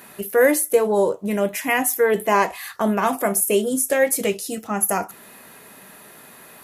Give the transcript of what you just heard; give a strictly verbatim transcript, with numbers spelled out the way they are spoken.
First, they will, you know, transfer that amount from SavingStar to the coupons dot com.